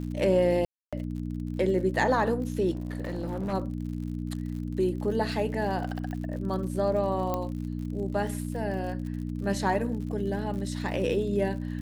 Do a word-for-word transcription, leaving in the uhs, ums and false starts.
آآ اللي بيتقال عليهم fake اللي هم بكل حاجة منظرة وبس مشاعرهم كلّها مش حقيقية.